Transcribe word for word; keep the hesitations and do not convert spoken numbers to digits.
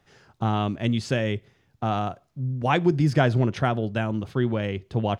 um, and you say, uh, why would these guys want to travel down the freeway to watch